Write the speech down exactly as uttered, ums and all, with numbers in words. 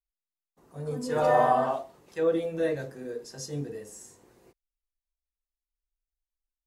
こんにちは。杏林大学写真部です。